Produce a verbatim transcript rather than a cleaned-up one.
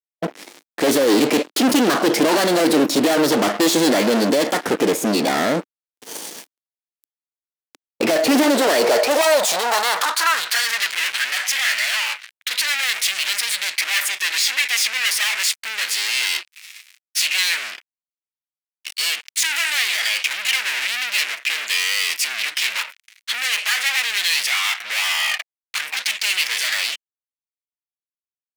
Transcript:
그래서 이렇게 팅팅 맞고 들어가는 걸 좀 기대하면서 맞대슛을 날렸는데 딱 그렇게 됐습니다. 그러니까 퇴장을 좀 하니까 퇴장을 주는 거는 토트넘 입장에서도 별로 반갑지가 않아요. 토트넘은 지금 이런 선수들 들어왔을 때도 십일 대 십일로 싸우고 싶은 거지. 지금 이 출전량이잖아요. 경기력을 올리는 게 목표인데 지금 이렇게 막 한 명이 빠져버리면은 이제 아, 뭐야 반코트 게임이 되잖아요.